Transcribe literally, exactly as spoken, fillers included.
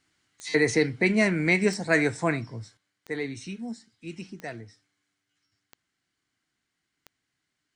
Se desempeña en medios radiofónicos, televisivos y digitales.